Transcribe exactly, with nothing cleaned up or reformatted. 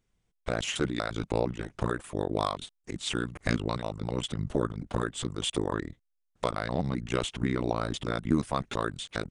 Patch City as a project part four was, it served as one of the most important parts of the story. But I only just realized that you fucktards had